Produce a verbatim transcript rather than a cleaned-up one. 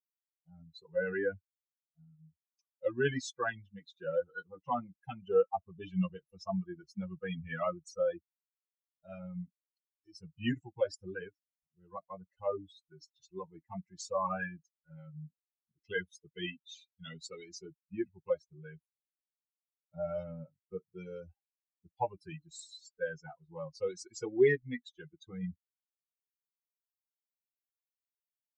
um, sort of area. Um, a really strange mixture. If I try and conjure up a vision of it for somebody that's never been here, I would say um, it's a beautiful place to live. We're right by the coast. There's just lovely countryside, um, the cliffs, the beach. You know, so it's a beautiful place to live. Uh, but the the poverty just stares out as well. So it's it's a weird mixture between